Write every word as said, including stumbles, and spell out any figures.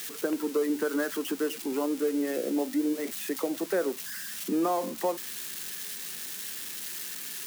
dostępu do internetu, czy też urządzeń mobilnych, czy komputerów. No, po...